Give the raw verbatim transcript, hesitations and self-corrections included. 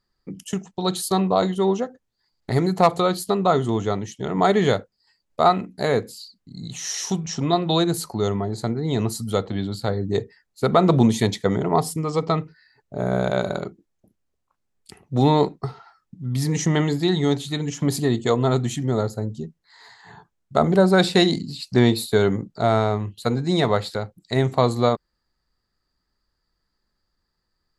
Türk futbol açısından daha güzel olacak. Hem de taraftar açısından daha güzel olacağını düşünüyorum. Ayrıca ben evet şu şundan dolayı da sıkılıyorum. Hani sen dedin ya nasıl düzeltebiliriz vesaire diye. Mesela ben de bunun içine çıkamıyorum. Aslında zaten eee, bunu bizim düşünmemiz değil yöneticilerin düşünmesi gerekiyor. Onlar da düşünmüyorlar sanki. Ben biraz daha şey demek istiyorum. Eee, sen dedin ya başta en fazla